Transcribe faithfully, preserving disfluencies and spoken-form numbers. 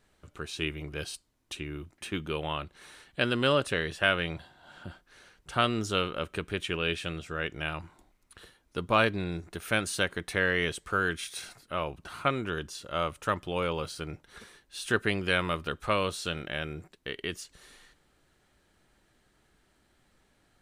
of perceiving this to to go on. And the military is having tons of, of capitulations right now. The Biden defense secretary has purged oh hundreds of Trump loyalists and stripping them of their posts, and, and it's